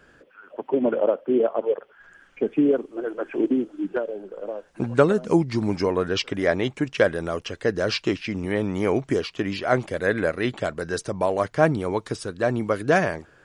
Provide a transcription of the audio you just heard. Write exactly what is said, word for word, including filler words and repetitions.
الحكومة العراقية عبر كثير من المسؤولين في وزارة العراق. دەڵێت ئەو جموجۆڵە لەشکریانەی تورکیا لە ناوچەکەدا شتێکی نوێن نییە و پێشتریش ئەنکەرە لە ڕێی کاربەدەستە باڵاکانیەوە کە سەردانی بەغدایان